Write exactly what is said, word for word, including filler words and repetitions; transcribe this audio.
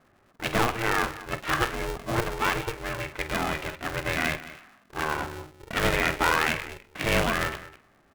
I don't have the time or the money really to go and get everything I, um, everything I buy tailored